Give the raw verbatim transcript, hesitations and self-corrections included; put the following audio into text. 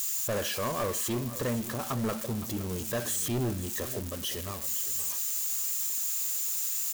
Per això, el film trenca amb la continuïtat fílmica convencional.